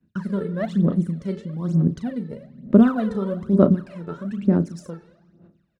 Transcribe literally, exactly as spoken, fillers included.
I could not imagine what his intention was in returning there, but I went on and pulled up my cab a hundred yards or so.